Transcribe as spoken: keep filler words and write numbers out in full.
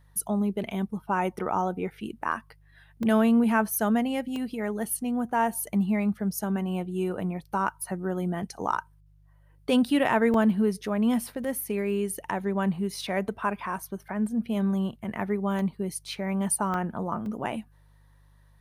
has only been amplified through all of your feedback. Knowing we have so many of you here listening with us and hearing from so many of you and your thoughts have really meant a lot. Thank you to everyone who is joining us for this series, everyone who's shared the podcast with friends and family, and everyone who is cheering us on along the way.